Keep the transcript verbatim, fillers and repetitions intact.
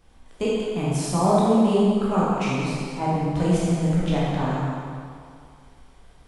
Thick and solidly made cartridges had been placed in the projectile.